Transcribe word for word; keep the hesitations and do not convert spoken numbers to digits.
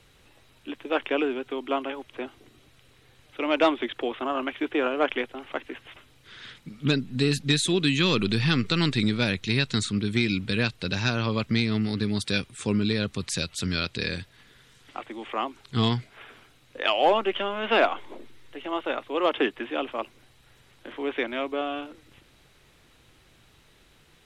lite verkliga livet och blanda ihop det. Så de här dammsugspåsarna, de existerar i verkligheten faktiskt. Men det, det är så du gör då? Du hämtar någonting i verkligheten som du vill berätta. Det här har varit med om och det måste jag formulera på ett sätt som gör att det... Att det går fram? Ja. Ja, det kan man väl säga. Det kan man säga. Så har det varit hittills i alla fall. Vi får väl se när jag börjar